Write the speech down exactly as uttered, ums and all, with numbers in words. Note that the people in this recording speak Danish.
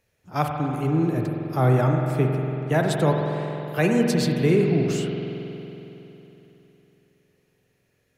Aftenen inden at Ariam fik hjertestop, ringede til sit lægehus.